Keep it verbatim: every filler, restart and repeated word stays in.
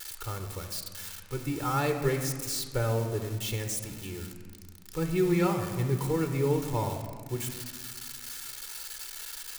Conquest. But the eye breaks the spell that enchants the ear. But here we are, in the court of the old hall, which